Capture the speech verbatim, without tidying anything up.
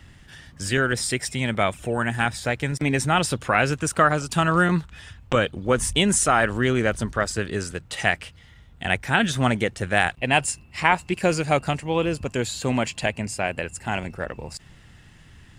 zero to sixty in about four and a half seconds. I mean, it's not a surprise that this car has a ton of room, but what's inside really that's impressive is the tech. And I kind of just want to get to that. And that's half because of how comfortable it is, but there's so much tech inside that it's kind of incredible.